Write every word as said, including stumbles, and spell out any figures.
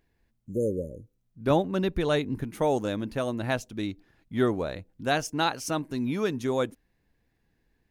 Their way. Don't manipulate and control them and tell them there has to be your way. That's not something you enjoyed.